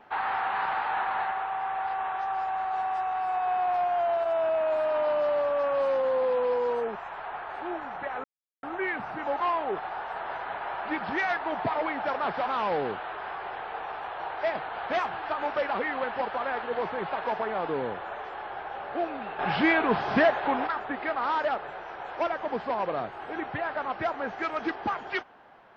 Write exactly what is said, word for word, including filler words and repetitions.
Um belíssimo gol de Diego para o Internacional. É festa no Beira-Rio, em Porto Alegre, você está acompanhando. Um giro seco na pequena área. Olha como sobra. Ele pega na perna esquerda de parte